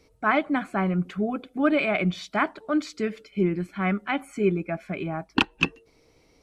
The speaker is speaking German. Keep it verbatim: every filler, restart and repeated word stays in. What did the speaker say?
Bald nach seinem Tod wurde er in Stadt und Stift Hildesheim als Seliger verehrt.